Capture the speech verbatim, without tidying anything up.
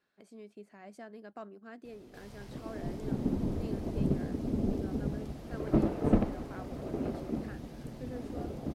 感兴趣题材，像那个爆米花电影啊，像超人这种那个电影，那个漫威漫威电影系列的话，我我也去看，就是说。